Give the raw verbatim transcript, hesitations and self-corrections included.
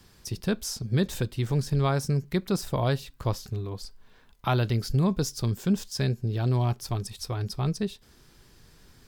zig Tipps mit Vertiefungshinweisen gibt es für euch kostenlos. Allerdings nur bis zum fünfzehnten Januar zweitausendzweiundzwanzig.